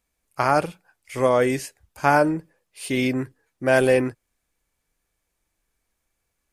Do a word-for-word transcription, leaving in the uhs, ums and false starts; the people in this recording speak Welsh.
ar, roedd, pan, llun, melyn